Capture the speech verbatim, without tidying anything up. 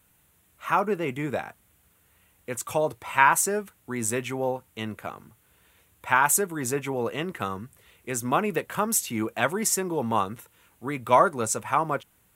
How do they do that? It's called passive residual income. Passive residual income is money that comes to you every single month, regardless of how much